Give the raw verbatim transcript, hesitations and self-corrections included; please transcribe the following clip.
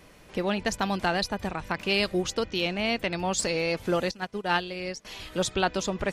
Qué bonita está montada esta terraza, qué gusto tiene, tenemos eh, flores naturales, los platos son preciosos.